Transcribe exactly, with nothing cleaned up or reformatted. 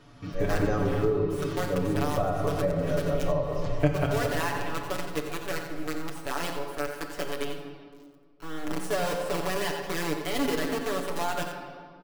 And I know Drew, so we spot for family as our calls. Before that, you know, from fifty thirty, we were most valuable for fertility. Um, so, so when that period ended, I think there was a lot of